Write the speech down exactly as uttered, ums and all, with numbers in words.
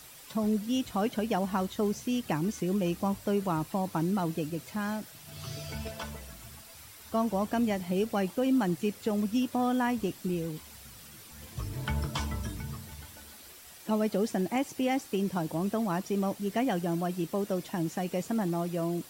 同意採取有效措施減少美國對華貨品貿易逆差。剛果今日起為居民接種伊波拉疫苗。各位早晨 ，S B S 電台廣東話節目，而家由楊慧儀報道詳細嘅新聞內容。